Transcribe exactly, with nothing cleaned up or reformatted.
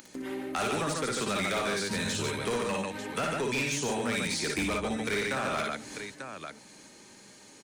Algunas personalidades en su entorno dan comienzo a una iniciativa concreta a la